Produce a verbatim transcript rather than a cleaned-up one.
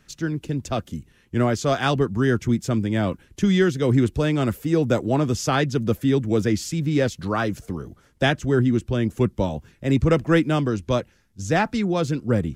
Western Kentucky. You know, I saw Albert Breer tweet something out. Two years ago, he was playing on a field that one of the sides of the field was a C V S drive-through. That's where he was playing football, and he put up great numbers, but Zappe wasn't ready.